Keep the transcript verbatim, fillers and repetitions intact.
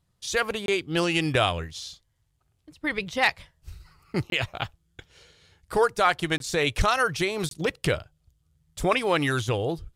seventy-eight million dollars. That's a pretty big check. Yeah. Court documents say Connor James Litka, twenty-one years old,